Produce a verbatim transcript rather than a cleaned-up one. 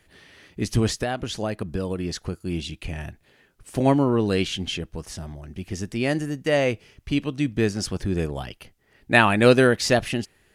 is to establish likability as quickly as you can. Form a relationship with someone, because at the end of the day, people do business with who they like. Now, I know there are exceptions.